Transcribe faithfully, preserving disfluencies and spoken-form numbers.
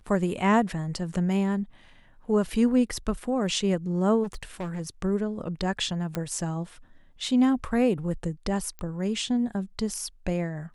for the advent of the man who a few weeks before she had loathed for his brutal abduction of herself, she now prayed with the desperation of despair.